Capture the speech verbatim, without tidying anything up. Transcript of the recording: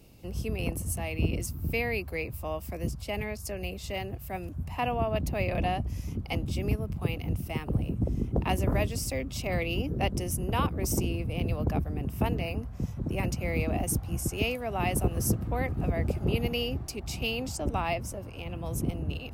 And Humane Society is very grateful for this generous donation from Petawawa Toyota and Jimmy LaPointe and family. As a registered charity that does not receive annual government funding, the Ontario S P C A relies on the support of our community to change the lives of animals in need.